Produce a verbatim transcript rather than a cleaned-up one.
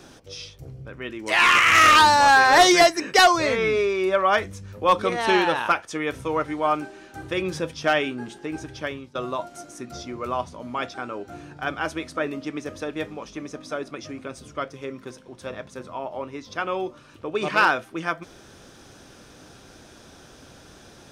That really was. Yeah! Hey, how's it going? Hey, alright. Welcome yeah. to the Factory of Thor, everyone. Things have changed. Things have changed a lot since you were last on my channel. Um, as we explained in Jimmy's episode, if you haven't watched Jimmy's episodes, make sure you go and subscribe to him because alternate episodes are on his channel. But we Love have, it. we have...